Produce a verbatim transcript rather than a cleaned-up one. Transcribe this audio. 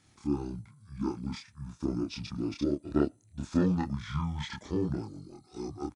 found, yeah, at least you found out since we last talked, about the phone that was used to call nine one one. Um,